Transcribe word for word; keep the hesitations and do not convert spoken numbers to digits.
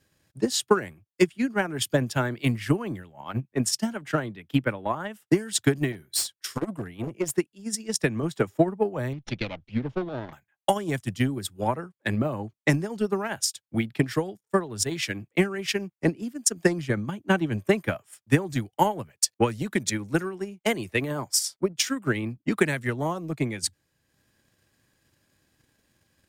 This spring, if you'd rather spend time enjoying your lawn instead of trying to keep it alive, there's good news. TruGreen is the easiest and most affordable way to get a beautiful lawn. All you have to do is water and mow, and they'll do the rest. Weed control, fertilization, aeration, and even some things you might not even think of. They'll do all of it, while you can do literally anything else. With TruGreen, you can have your lawn looking as